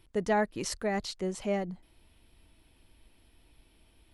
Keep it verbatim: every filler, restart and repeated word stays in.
The darky scratched his head.